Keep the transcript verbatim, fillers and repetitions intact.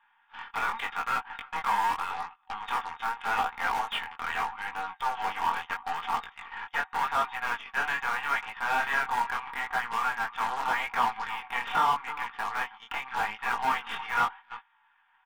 誒，其實咧呢個誒澳洲同新西蘭嘅安全旅遊券咧都可以話係一波三折，一波三折嘅原因咧就係因為其實咧呢一個咁嘅計劃咧就早喺舊年嘅三月嘅時候咧已經係即係開始啦。